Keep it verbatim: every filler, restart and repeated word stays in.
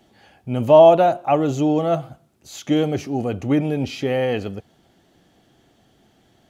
Nevada, Arizona skirmish over dwindling shares of the